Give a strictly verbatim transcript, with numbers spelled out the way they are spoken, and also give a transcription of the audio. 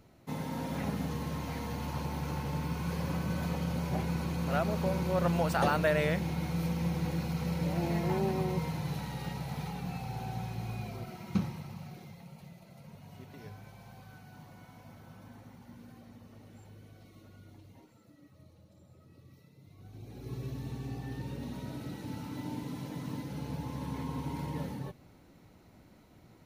Kenapa kok remuk sak lantai nih?